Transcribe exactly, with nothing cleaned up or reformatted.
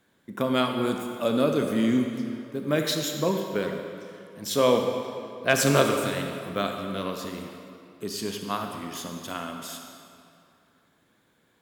You come out with another view that makes us both better. And so that's another thing about humility. It's just my view sometimes.